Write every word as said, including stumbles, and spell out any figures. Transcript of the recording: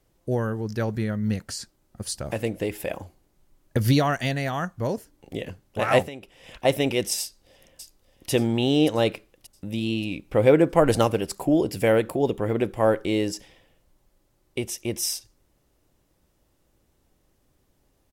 or will there be a mix of stuff? I think they fail. V R and A R, both? Yeah. Wow. I think I think it's, to me, like, the prohibitive part is not that it's cool. It's very cool. The prohibitive part is it's it's